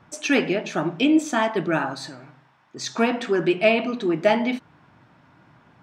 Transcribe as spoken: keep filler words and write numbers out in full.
triggered from inside the browser. The script will be able to identify